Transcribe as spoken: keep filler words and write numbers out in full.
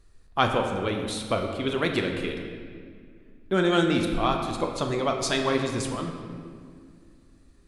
I thought from the way you spoke he was a regular kid. Know anyone in these parts who's got something about the same weight as this one?